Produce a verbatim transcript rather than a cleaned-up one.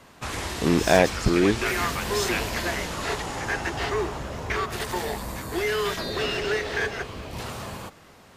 in Act three.